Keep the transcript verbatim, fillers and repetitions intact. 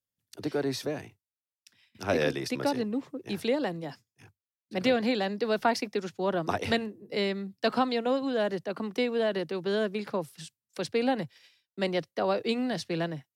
Og det gør det i Sverige. Har det, jeg læst det gør til. Det nu ja. I flere lande, ja. ja. Men det var en helt anden. Det var faktisk ikke det, du spurgte om. Nej. Men øhm, der kom jo noget ud af det. Der kom det ud af det. Det var bedre vilkår for, for spillerne. Men ja, der var jo ingen af spillerne,